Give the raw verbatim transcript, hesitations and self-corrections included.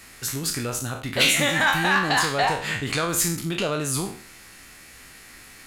es losgelassen habe, die ganzen Ideen und so weiter. Ich glaube, es sind mittlerweile so